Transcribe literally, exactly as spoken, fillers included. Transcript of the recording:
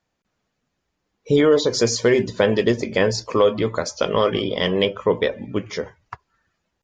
Hero successfully defended it against Claudio Castagnoli and Necro Butcher.